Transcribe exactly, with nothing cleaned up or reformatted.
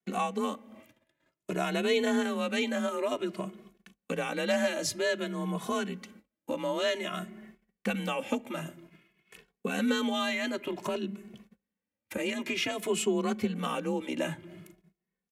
الأعضاء، وجعل بينها وبينها رابطة، وجعل لها أسبابا ومخارج وموانع تمنع حكمها. وأما معاينة القلب فهي انكشاف صورة المعلوم له